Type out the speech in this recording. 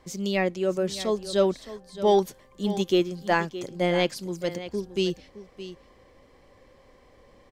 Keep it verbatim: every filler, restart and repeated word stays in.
is near the oversold zone, both indicating that the next movement could be